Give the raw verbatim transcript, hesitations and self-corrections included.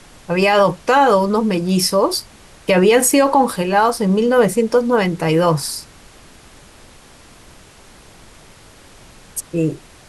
había adoptado unos mellizos que habían sido congelados en mil novecientos noventa y dos. Sí.